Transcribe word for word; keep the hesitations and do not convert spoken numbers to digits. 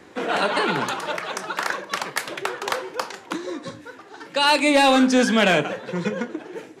ಅದೇನು ಕಾಗೆ ಯಾವನ್ ಚೂಸ್ ಮಾಡತ್ತ